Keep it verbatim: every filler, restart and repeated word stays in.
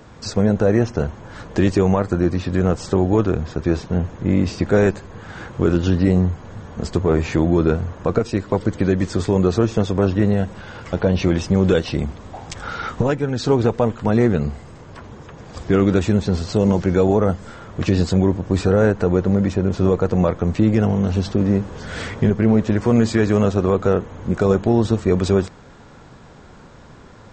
С момента ареста третьего марта две тысячи двенадцатого года, соответственно, и истекает в этот же день наступающего года. Пока все их попытки добиться условно-досрочного освобождения оканчивались неудачей. Лагерный срок за панк Малевин, первую годовщину сенсационного приговора участницам группы Pussy Riot. Об этом мы беседуем с адвокатом Марком Фейгином в нашей студии. И на прямой телефонной связи у нас адвокат Николай Полозов и обозреватель